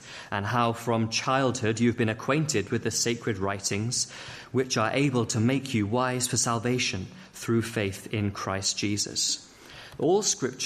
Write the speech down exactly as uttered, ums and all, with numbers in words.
and how from childhood you've been acquainted with the sacred writings, which are able to make you wise for salvation through faith in Christ Jesus. All Scripture